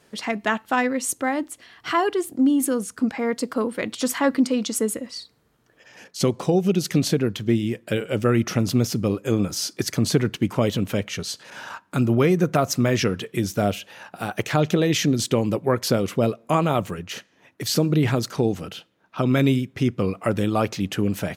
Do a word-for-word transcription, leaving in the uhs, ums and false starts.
how that virus spreads. How does measles compare to COVID? Just how contagious is it? So COVID is considered to be a, a very transmissible illness. It's considered to be quite infectious. And the way that that's measured is that uh, a calculation is done that works out, well, on average, if somebody has COVID, how many people are they likely to infect?